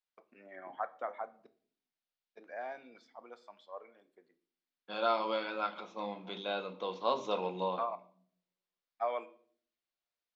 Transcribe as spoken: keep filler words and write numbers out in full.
وحتى لحد الآن أصحابي لسه مصورين الفيديو. يا لهوي يا جدع، قسما بالله ده انت بتهزر والله. اه اه والله